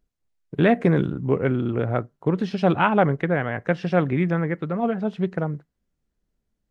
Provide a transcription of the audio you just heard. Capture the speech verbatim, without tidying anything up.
لكن ال- ال- كروت الشاشه الاعلى من كده، يعني كارت الشاشه الجديد اللي انا جبته ده ما بيحصلش فيه الكلام ده.